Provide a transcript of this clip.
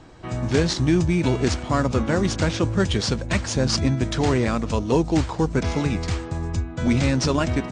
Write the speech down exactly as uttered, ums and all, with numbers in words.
This new Beetle is part of a very special purchase of excess inventory out of a local corporate fleet. We hand-selected